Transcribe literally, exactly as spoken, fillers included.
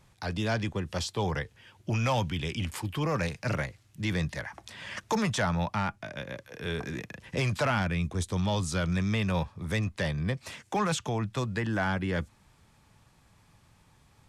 al di là di quel pastore, un nobile, il futuro re, re diventerà. Cominciamo a eh, eh, entrare in questo Mozart nemmeno ventenne con l'ascolto dell'aria